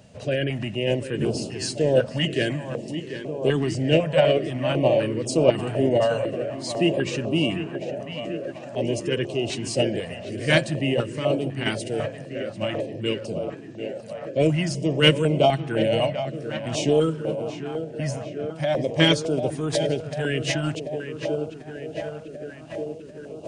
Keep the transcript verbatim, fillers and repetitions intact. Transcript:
planning began for this historic weekend, there was no doubt in my mind whatsoever who our speaker should be on this Dedication Sunday. It had to be our founding pastor, Mike Milton. Oh, he's the Reverend Doctor now. And sure, he's the pastor of the First Presbyterian Church.